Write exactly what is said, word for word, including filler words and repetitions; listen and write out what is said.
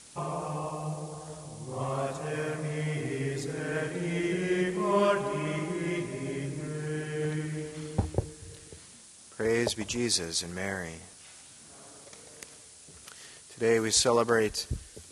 Praise be Jesus and Mary. Today we celebrate